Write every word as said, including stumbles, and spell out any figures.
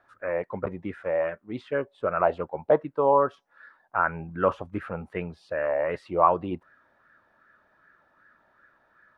uh, competitive uh, research to analyze your competitors and lots of different things, uh, S E O audit.